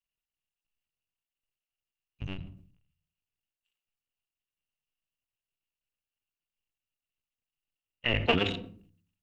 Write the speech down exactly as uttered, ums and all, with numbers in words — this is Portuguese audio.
Uhum. É, come-